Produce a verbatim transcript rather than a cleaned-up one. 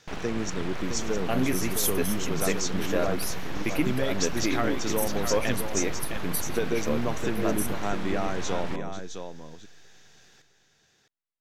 Angesichts des Insektensterbens beginnt an der T U das Forschungsprojekt zu künstlichen Pflanzen.